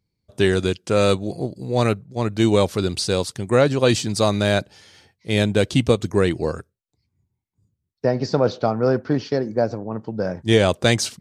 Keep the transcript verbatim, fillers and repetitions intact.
there that uh, want to want to do well for themselves. Congratulations on that, and uh, keep up the great work. Thank you so much, Don. Really appreciate it. You guys have a wonderful day. Yeah, thanks.